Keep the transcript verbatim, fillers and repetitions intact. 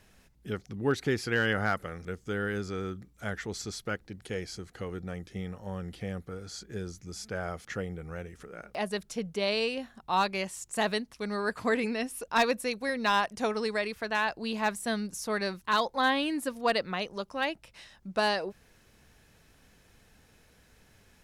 If the worst case scenario happened, if there is an actual suspected case of COVID nineteen on campus, is the staff trained and ready for that? As of today, August seventh, when we're recording this, I would say we're not totally ready for that. We have some sort of outlines of what it might look like, but